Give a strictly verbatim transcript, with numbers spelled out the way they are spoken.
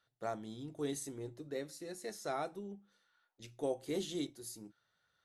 Para mim, conhecimento deve ser acessado de qualquer jeito, assim.